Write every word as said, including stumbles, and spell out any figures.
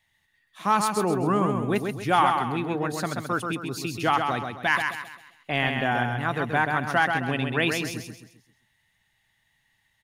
hospital room with Jock, and we were one of some of the first people to see Jock like back, and uh, now they're back on track and winning races.